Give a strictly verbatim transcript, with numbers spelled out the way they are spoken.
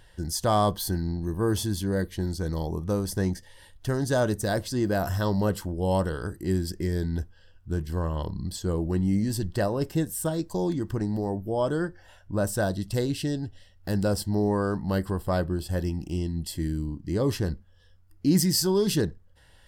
and stops and reverses directions and all of those things. Turns out it's actually about how much water is in the drum. So when you use a delicate cycle, you're putting more water, less agitation, and thus more microfibers heading into the ocean. Easy solution.